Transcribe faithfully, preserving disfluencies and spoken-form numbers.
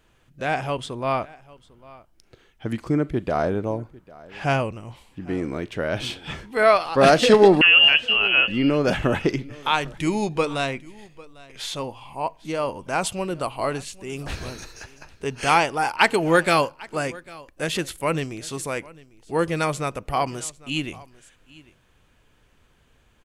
That helps a lot. That helps a lot. Have you cleaned up your diet at all? Hell no. You being like trash, bro. Bro, that shit will. You know that, right? I do, but like, it's so hard. Yo, that's one of the hardest things. Like, the diet. Like, I can work out. Like, that shit's fun to me. So it's like, working out's not the problem. It's eating.